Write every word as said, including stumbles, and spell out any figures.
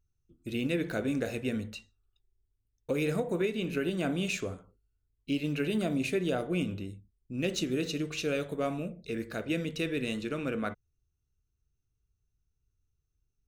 riine ebika bingahe by'emiti. Oihireho kuba irindiro ry'enyamaishwa, irindiro ry'enyamaishwa erya Bwindi n'ekibira ekirikukirayo kubamu ebika by'emiti ebirengire omuri